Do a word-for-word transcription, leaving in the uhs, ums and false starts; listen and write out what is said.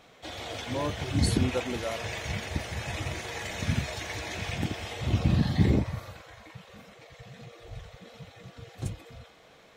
बहुत ही सुंदर नज़ारा है।